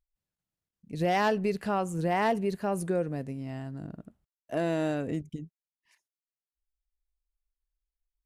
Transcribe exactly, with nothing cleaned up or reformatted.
Reel bir kaz, reel bir kaz görmedin yani. Ee, ilginç.